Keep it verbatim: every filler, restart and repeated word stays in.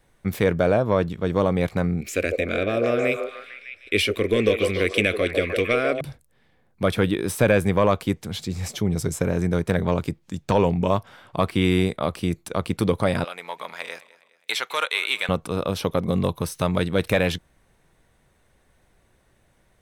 nem fér bele, vagy, vagy valamiért nem szeretném elvállalni, és akkor gondolkozunk, hogy kinek adjam tovább, vagy hogy szerezni valakit, most így ez csúnya, hogy szerezni, de hogy tényleg valakit így talomba, aki, akit, akit tudok ajánlani magam helyett. És akkor igen, ott, ott sokat gondolkoztam, vagy, vagy keres.